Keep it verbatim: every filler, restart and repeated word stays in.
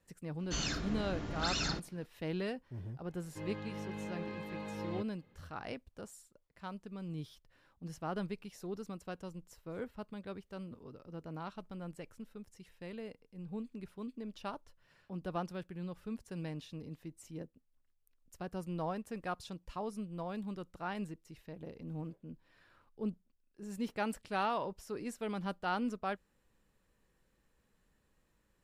zwanzigsten Jahrhundert in China gab, einzelne Fälle, mhm. aber dass es wirklich sozusagen die Infektionen treibt, das kannte man nicht. Und es war dann wirklich so, dass man zweitausendzwölf hat man, glaube ich, dann, oder, oder danach hat man dann sechsundfünfzig Fälle in Hunden gefunden im Tschad und da waren zum Beispiel nur noch fünfzehn Menschen infiziert. zweitausendneunzehn gab es schon eintausendneunhundertdreiundsiebzig Fälle in Hunden. Und es ist nicht ganz klar, ob es so ist, weil man hat dann, sobald